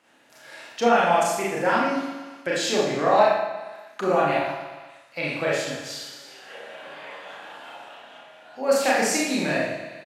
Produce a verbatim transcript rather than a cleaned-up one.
Jono might spit the dummy, but she'll be right. Good on ya. Any questions? What does Chakasiki mean?